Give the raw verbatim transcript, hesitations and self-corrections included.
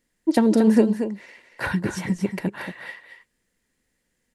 이 이 정도는 정도는 걸리지 걸리지 않을까. 않을까.